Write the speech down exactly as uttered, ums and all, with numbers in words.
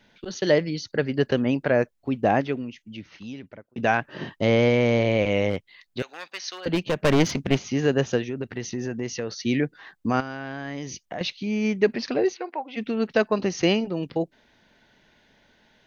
que você leve isso para a vida também, para cuidar de algum tipo de filho, para cuidar é, de alguma pessoa ali que apareça e precisa dessa ajuda, precisa desse auxílio. Mas acho que deu para esclarecer um pouco de tudo que está acontecendo, um pouco